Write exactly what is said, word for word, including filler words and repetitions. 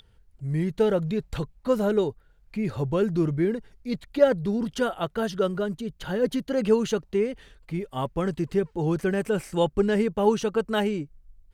मी तर अगदी थक्क झालो की हबल दुर्बीण इतक्या दूरच्या आकाशगंगांची छायाचित्रे घेऊ शकते की आपण तिथे पोहोचण्याचं स्वप्नही पाहू शकत नाही!